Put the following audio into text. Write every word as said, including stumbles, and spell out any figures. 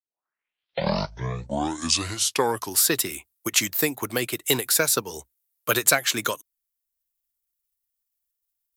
is a historical city, which you'd think would make it inaccessible, but it's actually got